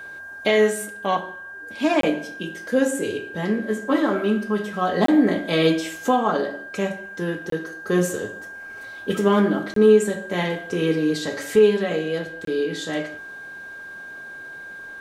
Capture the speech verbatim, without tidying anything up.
Ez a hegy itt középen, ez olyan, mintha lenne egy fal kettőtök között. Itt vannak nézeteltérések, félreértések.